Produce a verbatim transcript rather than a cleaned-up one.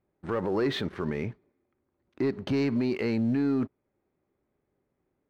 revelation for me. It gave me a new